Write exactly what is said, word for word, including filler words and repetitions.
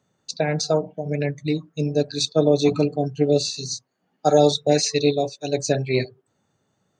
stands out prominently in the Christological controversies aroused by Cyril of Alexandria.